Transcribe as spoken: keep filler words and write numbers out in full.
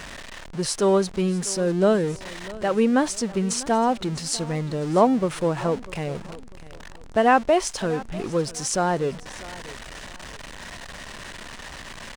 the stores being so low that we must have been starved into surrender long before help came. But our best hope, it was decided,